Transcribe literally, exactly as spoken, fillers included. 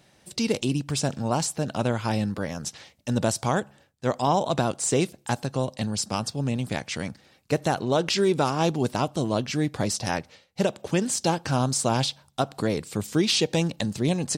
fifty to eighty percent less than other high-end brands. And the best part? They're all about safe, ethical, and responsible manufacturing. Get that luxury vibe without the luxury price tag. Hit up quince.com slash upgrade for free shipping and three